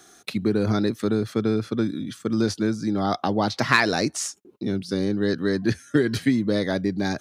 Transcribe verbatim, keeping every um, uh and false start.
keep it a hundred for the for the for the for the listeners. You know, I, I watched the highlights. You know what I'm saying? Read read read the feedback. I did not